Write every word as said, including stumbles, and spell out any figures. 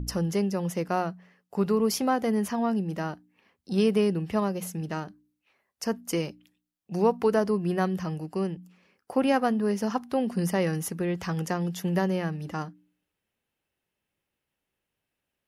전쟁 정세가 고도로 심화되는 상황입니다. 이에 대해 논평하겠습니다. 첫째, 무엇보다도 미남 당국은 코리아 반도에서 합동 군사 연습을 당장 중단해야 합니다.